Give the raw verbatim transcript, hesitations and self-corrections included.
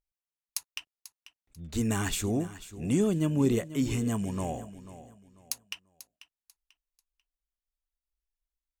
Ginasho niyo nyamũ ĩrĩa ihenya mũno.